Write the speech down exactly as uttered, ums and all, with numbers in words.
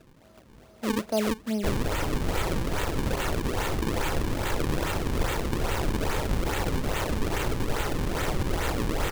Великолепный вид.